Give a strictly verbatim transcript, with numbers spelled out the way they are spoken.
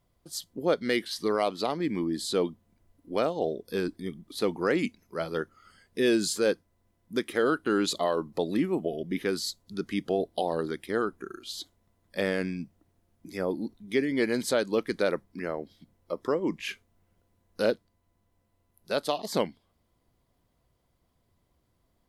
That's what makes the Rob Zombie movies so well, so great, rather, is that the characters are believable because the people are the characters. And, you know, getting an inside look at that, you know, approach, that that's awesome.